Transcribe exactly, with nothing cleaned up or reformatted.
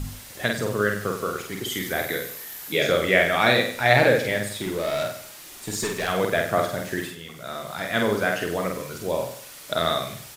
pencil her in for first because she's that good. Yeah. So yeah, no, I, I had a chance to uh, to sit down with that cross country team. Uh, I, Emma was actually one of them as well. Um,